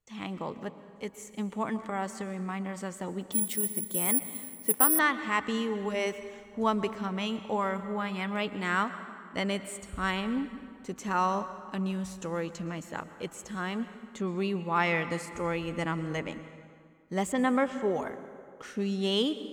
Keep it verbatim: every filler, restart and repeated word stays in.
tangled, but it's important for us to remind ourselves that we can choose again. So if I'm not happy with who I'm becoming or who I am right now, then it's time to tell a new story to myself. It's time to rewire the story that I'm living. Lesson number four, create